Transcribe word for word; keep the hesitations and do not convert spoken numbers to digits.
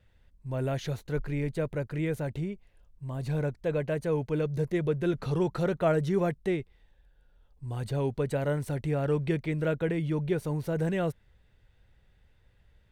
मला शस्त्रक्रियेच्या प्रक्रियेसाठी माझ्या रक्तगटाच्या उपलब्धतेबद्दल खरोखर काळजी वाटते. माझ्या उपचारांसाठी आरोग्य केंद्राकडे योग्य संसाधने अस